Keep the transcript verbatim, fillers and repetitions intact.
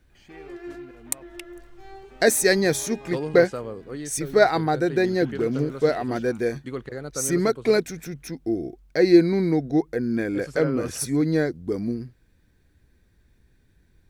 Esia nye suklikpe si ƒe amadede nye gbemu ƒe amadede si meklẽ tututu o eye nunogo ene le eme siwo nye gbemu.